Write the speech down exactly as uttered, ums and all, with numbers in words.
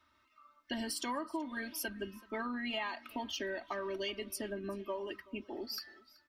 The historical roots of the Buryat culture are related to the Mongolic peoples.